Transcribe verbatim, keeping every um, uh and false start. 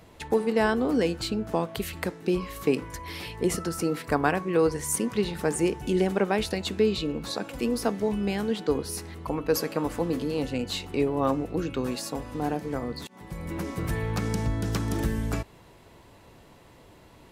polvilhar no leite em pó, que fica perfeito. Esse docinho fica maravilhoso, é simples de fazer e lembra bastante beijinho, só que tem um sabor menos doce. Como a pessoa que é uma formiguinha, gente, eu amo os dois, são maravilhosos.